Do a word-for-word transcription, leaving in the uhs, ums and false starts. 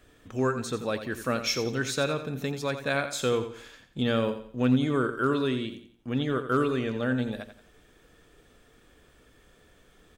importance of like your front shoulder setup and things like that. So, you know, when you were early, when you were early in learning that,